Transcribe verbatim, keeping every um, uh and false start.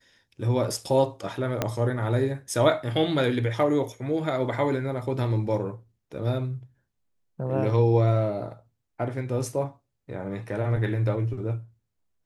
اللي هو اسقاط احلام الاخرين عليا، سواء هم اللي بيحاولوا يقحموها او بحاول ان انا اخدها من بره. تمام. اللي تمام. هو عارف انت يا اسطى، يعني من كلامك اللي انت قلته ده،